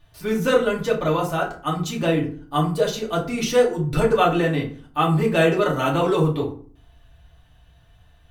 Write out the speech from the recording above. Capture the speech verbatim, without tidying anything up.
स्वित्झर्लंडच्या प्रवासात आमची गाईड आमच्याशी अतिशय उद्धट वागल्याने आम्ही गाईडवर रागावलो होतो.